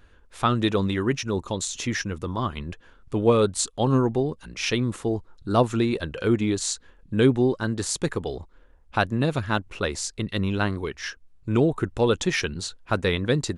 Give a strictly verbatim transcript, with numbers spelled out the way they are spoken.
Founded on the original constitution of the mind, the words honourable and shameful, lovely and odious, noble and despicable had never had place in any language, nor could politicians, had they invented